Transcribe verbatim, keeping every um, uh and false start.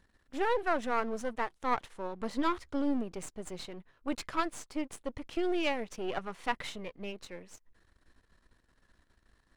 Jean Valjean was of that thoughtful but not gloomy disposition which constitutes the peculiarity of affectionate natures.